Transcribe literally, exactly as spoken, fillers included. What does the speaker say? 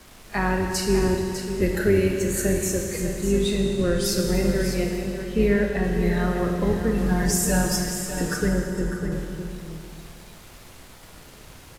attitude that creates a sense of confusion. We're surrendering it here and now. We're opening ourselves to clear the clear.